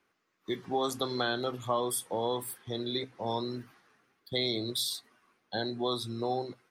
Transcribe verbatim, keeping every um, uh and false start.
It was the manor house of Henley-on-Thames and was known